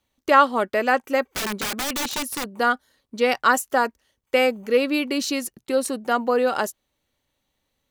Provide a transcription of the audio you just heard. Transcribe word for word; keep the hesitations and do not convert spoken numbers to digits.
त्या हॉटेलांतले पंजाबी डिशीज सुद्दां जे आसतात ते ग्रेवी डिशीज त्यो सुद्दां बऱ्यो आस